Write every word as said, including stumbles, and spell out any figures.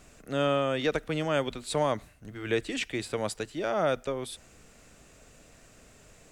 я так понимаю, вот эта сама библиотечка и сама статья, это